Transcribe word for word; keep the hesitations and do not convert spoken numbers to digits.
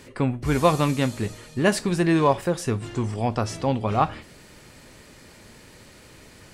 comme vous pouvez le voir dans le gameplay. Là, ce que vous allez devoir faire, c'est de vous rendre à cet endroit-là.